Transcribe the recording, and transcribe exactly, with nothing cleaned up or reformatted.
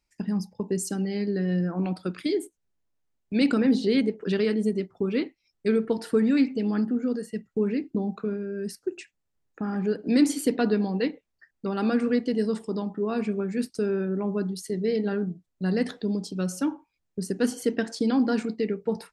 expérience professionnelle euh, en entreprise, mais quand même, j'ai, des, j'ai réalisé des projets et le portfolio, il témoigne toujours de ces projets. Donc, euh, est-ce que tu... Enfin, je, même si ce n'est pas demandé, dans la majorité des offres d'emploi, je vois juste euh, l'envoi du C V et la, la lettre de motivation. Je ne sais pas si c'est pertinent d'ajouter le portfolio